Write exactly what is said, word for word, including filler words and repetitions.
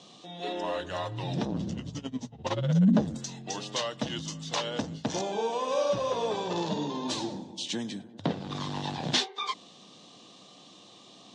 I got the horses in the back, horse stock is attached. Oh, stranger.